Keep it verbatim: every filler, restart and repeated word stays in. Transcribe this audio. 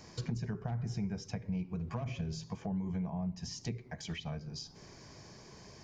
Consider practicing this technique with brushes before moving on to stick exercises.